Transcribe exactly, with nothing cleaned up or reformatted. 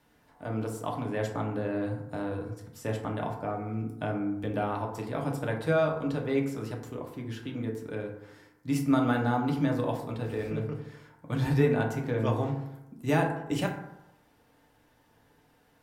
Ähm, das ist auch eine sehr spannende, äh, es gibt sehr spannende Aufgaben. Ähm, bin da hauptsächlich auch als Redakteur unterwegs. Also ich habe früher auch viel geschrieben. Jetzt äh, liest man meinen Namen nicht mehr so oft unter den, unter den Artikeln. Warum? Ja, ich habe